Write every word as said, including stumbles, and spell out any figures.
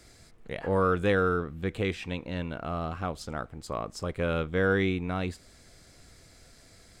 Yeah. Or they're vacationing in a house in Arkansas. It's like a very nice